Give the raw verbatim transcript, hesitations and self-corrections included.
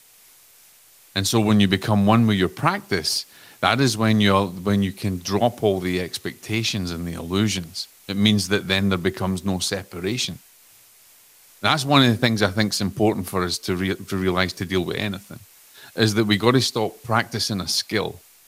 And so when you become one with your practice, that is when you when you can drop all the expectations and the illusions. It means that then there becomes no separation. That's one of the things I think is important for us to, re- to realize to deal with anything, is that we got to stop practicing a skill